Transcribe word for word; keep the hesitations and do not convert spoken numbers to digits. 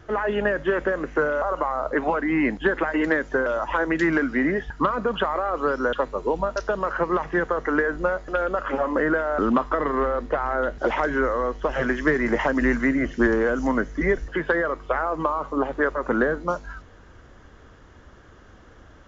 العينات جات امس اربعه ايفواريين، جات العينات حاملين للفيروس، ما عندهمش اعراض الاشخاص هذوما، تم اخذ الاحتياطات اللازمه، نقلهم الى المقر نتاع الحجر الصحي الاجباري لحاملي الفيروس بالمنستير في سياره اسعاف مع اخذ الاحتياطات اللازمه.